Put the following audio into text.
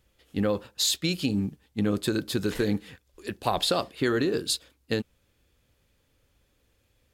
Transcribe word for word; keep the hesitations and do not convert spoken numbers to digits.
you know, speaking, you know, to the to the thing, it pops up. Here it is.